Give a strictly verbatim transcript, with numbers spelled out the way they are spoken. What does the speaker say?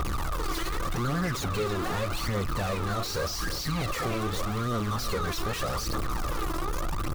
In order to get an accurate diagnosis, see a trained neuromuscular specialist.